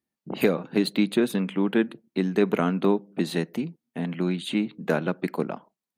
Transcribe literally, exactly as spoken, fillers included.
Here, his teachers included Ildebrando Pizzetti and Luigi Dalla Piccola.